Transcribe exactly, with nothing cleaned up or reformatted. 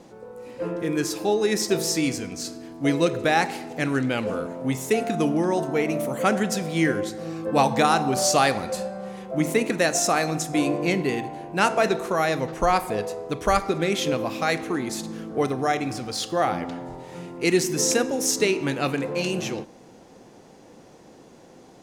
In this holiest of seasons, we look back and remember. We think of the world waiting for hundreds of years while God was silent. We think of that silence being ended not by the cry of a prophet, the proclamation of a high priest, or the writings of a scribe. It is the simple statement of an angel